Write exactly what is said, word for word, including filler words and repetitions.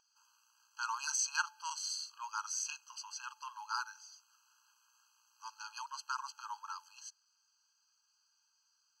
pero había ciertos lugarcitos o ciertos lugares donde había unos perros pero bravísimos.